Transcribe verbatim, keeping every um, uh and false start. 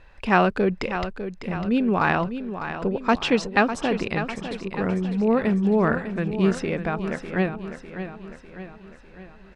Calico did. Calico did. And meanwhile, meanwhile, the Watchers outside the entrance were growing more and more uneasy about their friend.